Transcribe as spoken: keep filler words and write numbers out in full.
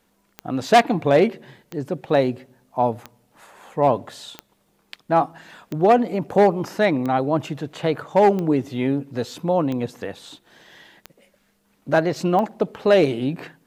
And the second plague is the plague of frogs. Now, one important thing I want you to take home with you this morning is this, that it's not the plague